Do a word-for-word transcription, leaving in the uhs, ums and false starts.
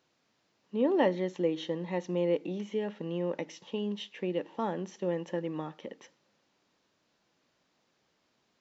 new legislation has made it easier for new exchange traded funds to enter the market